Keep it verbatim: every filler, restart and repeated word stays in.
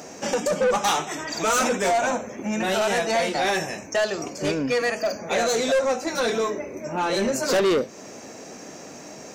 बाहर देखो नहीं है चलो एक के बेर ये लोग अच्छे ना ये लोग हां चलिए